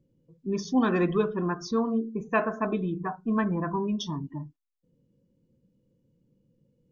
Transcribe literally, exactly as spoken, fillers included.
Nessuna delle due affermazioni è stata stabilita in maniera convincente.